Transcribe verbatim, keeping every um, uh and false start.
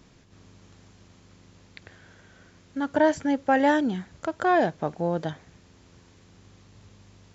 на красной поляне какая погода